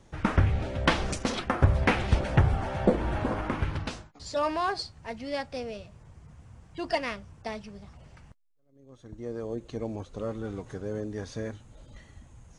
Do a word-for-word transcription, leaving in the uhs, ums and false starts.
Somos Ayuda T V, tu canal te ayuda. Amigos, el día de hoy quiero mostrarles lo que deben de hacer